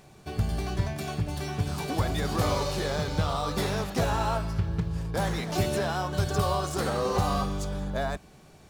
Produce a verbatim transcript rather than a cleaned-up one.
When you're broken, all you've got, and you kick down the doors that are locked, and